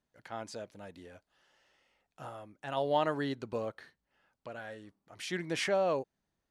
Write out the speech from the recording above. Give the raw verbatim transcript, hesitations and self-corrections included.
a concept, an idea. Um, and I'll want to read the book, but I, I'm shooting the show.